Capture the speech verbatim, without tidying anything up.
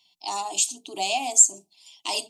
a estrutura é essa, aí